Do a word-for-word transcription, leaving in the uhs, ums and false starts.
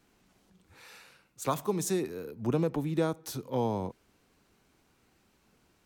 Slávko, my si budeme povídat o